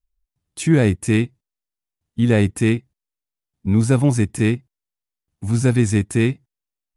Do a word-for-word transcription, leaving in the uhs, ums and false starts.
Tu as été. Il a été. Nous avons été. Vous avez été.